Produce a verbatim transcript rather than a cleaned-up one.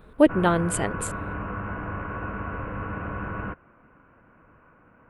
What nonsense.